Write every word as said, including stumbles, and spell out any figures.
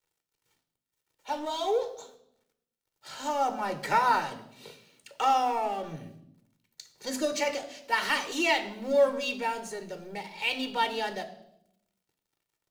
Hello? Oh my God. Um, let's go check it. The high, he had more rebounds than the anybody on the